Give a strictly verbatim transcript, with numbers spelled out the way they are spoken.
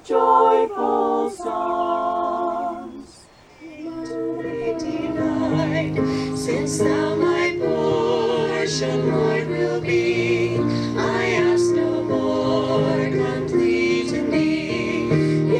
joyful songs. Glory divine, since thou my portion, Lord, will be, I ask no more, complete in thee.